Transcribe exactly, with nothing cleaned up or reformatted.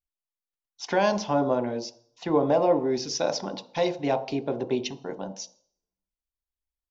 Strands homeowners, through a Mello-Roos assessment, pay for the upkeep of the beach improvements.